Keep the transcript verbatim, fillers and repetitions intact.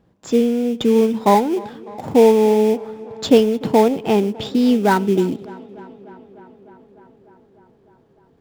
Jing Jun-hong, Ko Cheng-ton, and P. Ramlee.